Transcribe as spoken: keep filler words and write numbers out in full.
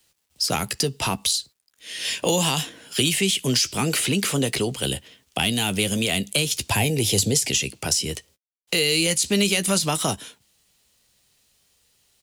sagte Paps. »Oha«, rief ich und sprang flink von der Klobrille. Beinahe wäre mir ein echt peinliches Missgeschick passiert. Äh, »Jetzt bin ich etwas wacher«,